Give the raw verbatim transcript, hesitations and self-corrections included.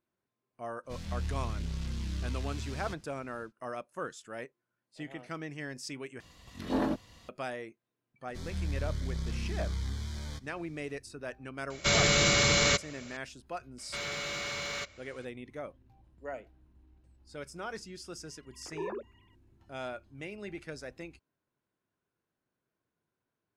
are uh, are gone, and the ones you haven't done are are up first, right? So you uh-huh. could come in here and see what you have. But by by linking it up with the ship, now we made it so that no matter what, gets in and mashes buttons, they'll get where they need to go. Right. So it's not as useless as it would seem, uh, mainly because I think